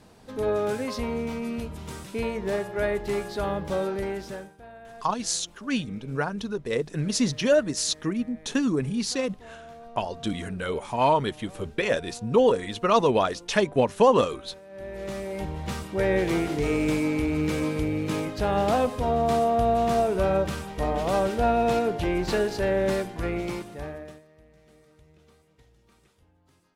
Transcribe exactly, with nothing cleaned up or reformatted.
He the great example is. I screamed and ran to the bed, and Missus Jervis screamed too, and he said, "I'll do you no harm if you forbear this noise, but otherwise take what follows." Where he leads, I'll follow, follow Jesus every